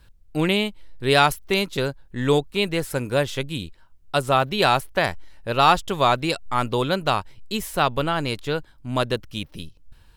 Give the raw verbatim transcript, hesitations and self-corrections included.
उ'नें रियासतें च लोकें दे संघर्श गी अजादी आस्तै राश्ट्रवादी अंदोलन दा हिस्सा बनाने च मदद कीती।